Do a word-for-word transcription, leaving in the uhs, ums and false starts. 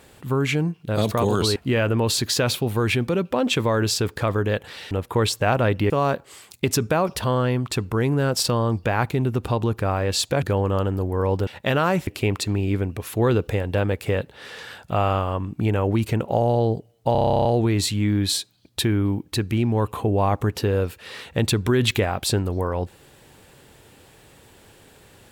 version. That's of probably, course. yeah, the most successful version, but a bunch of artists have covered it. And of course, that idea, I thought it's about time to bring that song back into the public eye, especially going on in the world. And I think it came to me even before the pandemic hit. Um, you know, we can all always use to to be more cooperative and to bridge gaps in the world.